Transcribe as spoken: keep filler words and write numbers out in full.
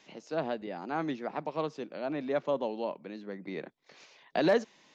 تحسها هاديه. انا مش بحب خالص الاغاني اللي هي فيها ضوضاء بنسبه كبيره. لازم